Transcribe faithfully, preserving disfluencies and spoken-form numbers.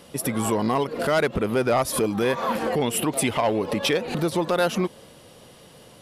zonal care prevede astfel de construcții haotice. Dezvoltarea